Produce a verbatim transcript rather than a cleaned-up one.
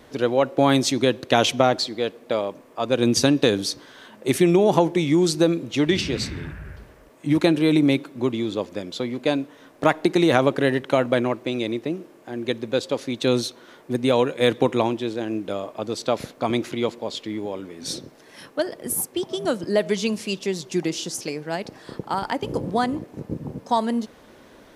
reward points, you get cashbacks, you get uh, other incentives. If you know how to use them judiciously, you can really make good use of them. So you can practically have a credit card by not paying anything and get the best of features with the airport lounges and uh, other stuff coming free of cost to you always. Well, speaking of leveraging features judiciously, right? Uh, I think one common